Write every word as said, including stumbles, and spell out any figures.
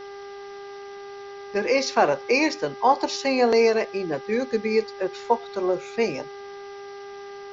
Der is foar it earst in otter sinjalearre yn natuergebiet it Fochtelerfean.